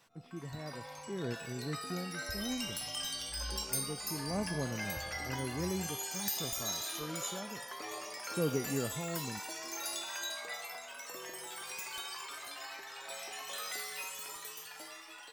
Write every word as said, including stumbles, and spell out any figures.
want you to have a spirit in which you understand them, and that you love one another and are willing to sacrifice for each other, so that your home and